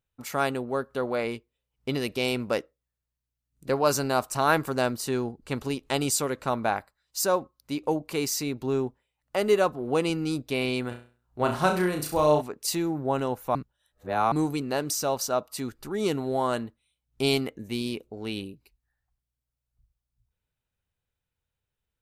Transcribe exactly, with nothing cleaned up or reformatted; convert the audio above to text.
trying to work their way into the game, but there wasn't enough time for them to complete any sort of comeback. So the O K C Blue ended up winning the game one twelve to one oh five, moving themselves up to three and one in the league.